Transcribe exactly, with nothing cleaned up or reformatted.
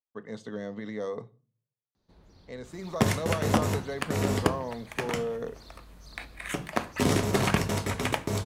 with Instagram video. And it seems like nobody thought that J Prince was wrong for